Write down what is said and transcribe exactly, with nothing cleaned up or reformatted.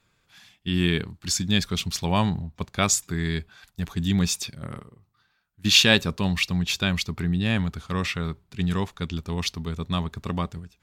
И присоединяюсь к вашим словам, подкасты, необходимость вещать о том, что мы читаем, что применяем, это хорошая тренировка для того, чтобы этот навык отрабатывать.